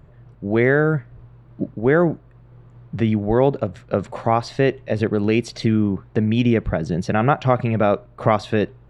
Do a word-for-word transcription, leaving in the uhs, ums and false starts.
where where the world of, of CrossFit as it relates to the media presence, and I'm not talking about CrossFit